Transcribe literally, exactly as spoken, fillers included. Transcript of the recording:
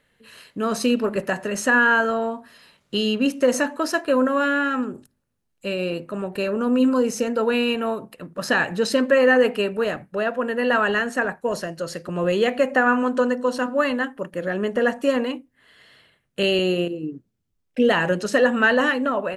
No, sí, porque está estresado. Y viste, esas cosas que uno va, eh, como que uno mismo diciendo, bueno, que- o sea, yo siempre era de que voy a, voy a poner en la balanza las cosas. Entonces, como veía que estaba un montón de cosas buenas, porque realmente las tiene, eh, claro, entonces las malas, ay, no, bueno.